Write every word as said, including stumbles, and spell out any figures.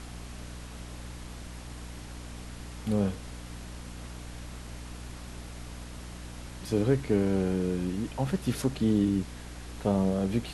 Ouais. C'est vrai que, en fait, il faut qu'il, enfin, vu